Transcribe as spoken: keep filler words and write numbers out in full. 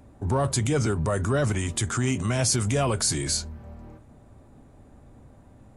brought together by gravity to create massive galaxies.